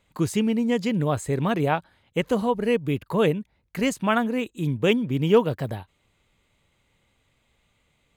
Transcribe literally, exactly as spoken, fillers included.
ᱠᱩᱥᱤ ᱢᱤᱱᱟᱹᱧᱟ ᱡᱮ ᱱᱚᱶᱟ ᱥᱮᱨᱢᱟ ᱨᱮᱭᱟᱜ ᱮᱛᱚᱦᱚᱵ ᱨᱮ ᱵᱤᱴᱠᱚᱭᱮᱱ ᱠᱨᱮᱥ ᱢᱟᱲᱟᱝ ᱨᱮ ᱤᱧ ᱵᱟᱹᱧ ᱵᱤᱱᱤᱭᱳᱜ ᱟᱠᱟᱫᱟ ᱾